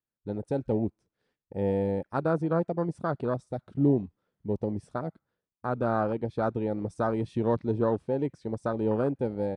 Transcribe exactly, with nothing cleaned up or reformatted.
לנצל טעות. עד אז היא לא הייתה במשחק, היא לא עשתה כלום באותו משחק, עד הרגע שאדריאן מסר ישירות לז'ואו פליקס, שמסר ליורנטה,